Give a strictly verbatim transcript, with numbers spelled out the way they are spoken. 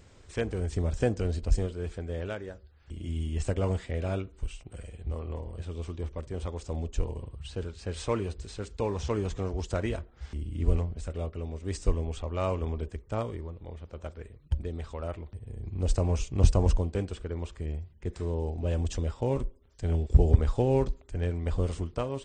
centro, de encima del centro, en situaciones de defender el área. Y está claro, en general, pues eh, no, no, esos dos últimos partidos nos ha costado mucho ser, ser sólidos, ser todos los sólidos que nos gustaría. Y, y bueno, está claro que lo hemos visto, lo hemos hablado, lo hemos detectado y bueno, vamos a tratar de, de mejorarlo. Eh, no estamos, no estamos contentos, queremos que, que todo vaya mucho mejor, tener un juego mejor, tener mejores resultados.